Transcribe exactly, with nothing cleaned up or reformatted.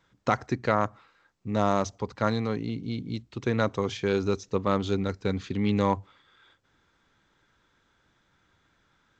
taktyka na spotkanie, no i, i, i tutaj na to się zdecydowałem, że jednak ten Firmino